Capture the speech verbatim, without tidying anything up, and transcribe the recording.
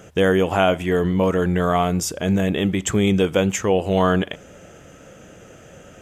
There you'll have your motor neurons, and then in between the ventral horn